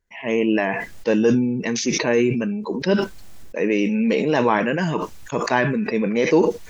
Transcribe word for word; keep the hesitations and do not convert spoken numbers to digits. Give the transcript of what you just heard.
hay là Tờ Linh, em xê ca mình cũng thích, tại vì miễn là bài đó nó hợp hợp tai mình thì mình nghe tốt.